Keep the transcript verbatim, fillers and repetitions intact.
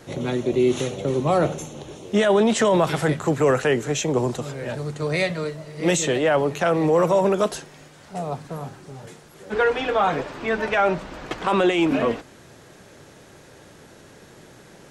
Gemerk go dé Chogomara. Yeah, well, ní seo amach fan cúplóir a chléig fé sin go huntach. Tú héan nó Mise, yeah, well ceann mór a gáhanna gat. Ah, ah. Gur míle mágad. Níl a gan Hamelín.